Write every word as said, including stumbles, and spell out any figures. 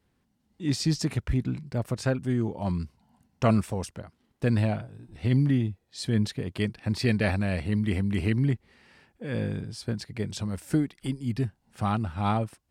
I sidste kapitel, der fortalte vi jo om Donald Forsberg. Den her hemmelige svenske agent. Han siger endda, at han er hemmelig, hemmelig, hemmelig øh, svensk agent, som er født ind i det. Faren har